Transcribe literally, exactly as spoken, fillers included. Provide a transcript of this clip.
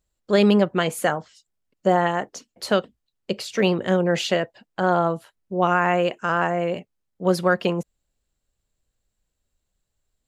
blaming of myself that took extreme ownership of why I was working.